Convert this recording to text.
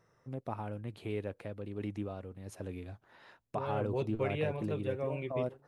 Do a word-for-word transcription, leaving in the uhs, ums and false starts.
में पहाड़ों ने घेर रखा है, बड़ी बड़ी दीवारों ने, ऐसा लगेगा। हाँ यार, पहाड़ों की बहुत दीवार बढ़िया टाइप की मतलब लगी जगह रहती है। होंगी फिर। और